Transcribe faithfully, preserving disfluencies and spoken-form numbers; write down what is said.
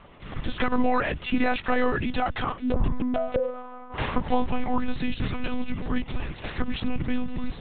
Discover more at t dash priority dot com. For qualifying organizations on eligible rate plans, coverage not available.